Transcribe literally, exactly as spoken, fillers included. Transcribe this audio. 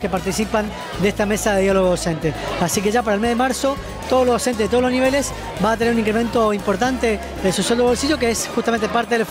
que participan de esta mesa de diálogo docente. Así que ya para el mes de marzo, todos los docentes de todos los niveles van a tener un incremento importante de su sueldo bolsillo, que es justamente parte del